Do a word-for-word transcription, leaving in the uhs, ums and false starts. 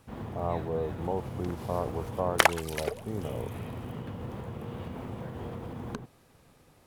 uh, was mostly tar- was targeting Latinos.